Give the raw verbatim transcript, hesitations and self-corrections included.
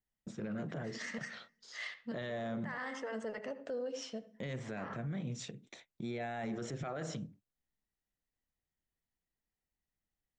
Serena Natasha. É, Natasha, Marcela Catuxa. exatamente. E aí você fala assim,